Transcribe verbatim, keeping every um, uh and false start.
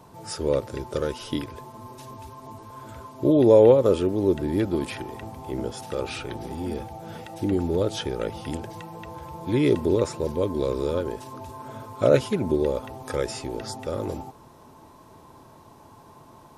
сватает Рахиль. У Лавана же было две дочери, имя старшей Лия, имя младшей Рахиль. Лия была слаба глазами, а Рахиль была красива станом.